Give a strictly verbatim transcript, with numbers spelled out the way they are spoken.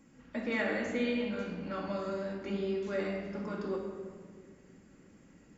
okay ah let's say in a normal day where toko to work